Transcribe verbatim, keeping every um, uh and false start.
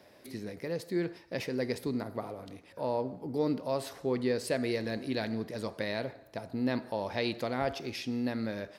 Tízen keresztül esetleg ezt tudnák vállalni. A gond az, hogy személy ellen irányult ez a per, tehát nem a helyi tanács és nem